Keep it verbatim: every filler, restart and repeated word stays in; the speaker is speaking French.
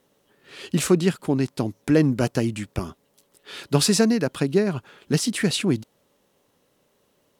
Il faut dire qu'on est en pleine bataille du pain. Dans ces années d'après-guerre, la situation est